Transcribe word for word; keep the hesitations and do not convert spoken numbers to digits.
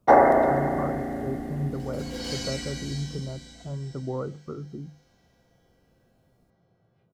By creating the web, the better the internet and the world will be.